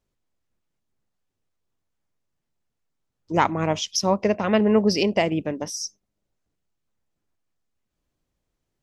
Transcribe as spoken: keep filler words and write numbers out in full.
لا ما اعرفش، بس هو كده اتعمل منه جزئين تقريبا بس.